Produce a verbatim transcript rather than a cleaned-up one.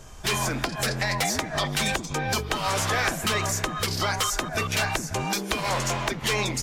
Listen to X, I beat the bars, the snakes, the rats, the cats, the dogs, the games.